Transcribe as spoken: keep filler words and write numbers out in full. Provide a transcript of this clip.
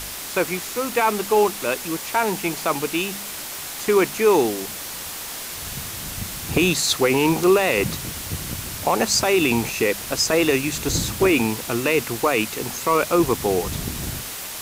So if you threw down the gauntlet, you were challenging somebody to a duel. He's swinging the lead. On a sailing ship, a sailor used to swing a lead weight and throw it overboard.